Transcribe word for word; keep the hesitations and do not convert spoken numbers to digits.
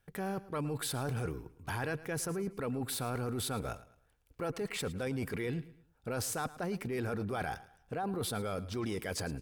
का प्रमुख सहरहरू भारतका सबै प्रमुख सहरहरूसँग प्रत्यक्ष दैनिक रेल र साप्ताहिक रेलहरूद्वारा राम्रोसँग जोडिएका छन्।